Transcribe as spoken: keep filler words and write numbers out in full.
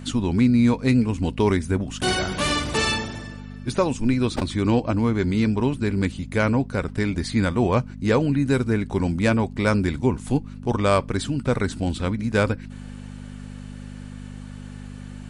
su dominio en los motores de búsqueda. Estados Unidos sancionó a nueve miembros del mexicano Cartel de Sinaloa y a un líder del colombiano Clan del Golfo por la presunta responsabilidad